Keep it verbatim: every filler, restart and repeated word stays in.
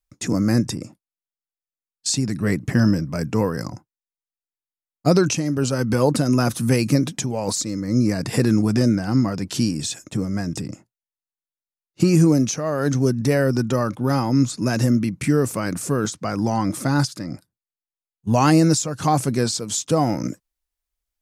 to Amenti. See The Great Pyramid by Doriel. Other chambers I built and left vacant to all seeming, yet hidden within them are the keys to Amenti. He who in charge would dare the dark realms, let him be purified first by long fasting. Lie in the sarcophagus of stone,